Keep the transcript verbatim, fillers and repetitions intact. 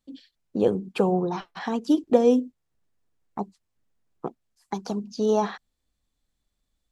Dự trù là hai chiếc đi. hai trăm chia